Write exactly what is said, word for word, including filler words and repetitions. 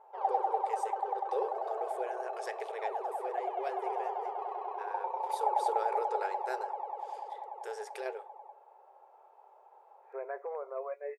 como que se cortó, no lo fuera a dar, o sea, que el regaño no fuera igual de grande a solo, solo haber roto la ventana. Entonces, claro. Suena como una buena